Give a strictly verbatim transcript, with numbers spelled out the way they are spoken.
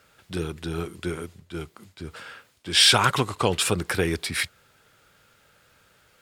de, de, de, de, de, de zakelijke kant van de creativiteit.